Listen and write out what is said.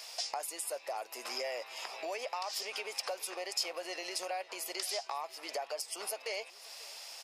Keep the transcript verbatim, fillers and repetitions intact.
आशीष सत्यार्थी जी है। वही आप सभी के बीच कल सुबह छह बजे रिलीज हो रहा है टी सीरीज से, आप सभी जाकर सुन सकते हैं।